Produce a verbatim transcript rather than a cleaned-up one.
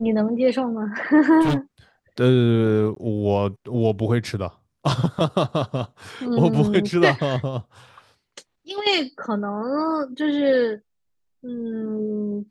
你能接受吗？就呃，我我不会吃的，我不会嗯，吃的。因为可能就是，嗯，